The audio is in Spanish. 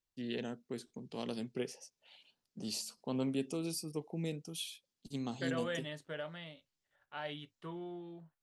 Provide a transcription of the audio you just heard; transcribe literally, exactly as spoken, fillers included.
y era pues con todas las empresas. Listo. Cuando envié todos estos documentos, Pero ven, imagínate. espérame, ahí tú